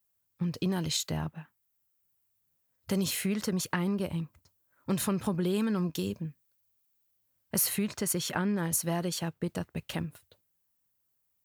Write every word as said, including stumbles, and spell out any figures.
und innerlich sterbe. Denn ich fühlte mich eingeengt und von Problemen umgeben. Es fühlte sich an, als werde ich erbittert bekämpft.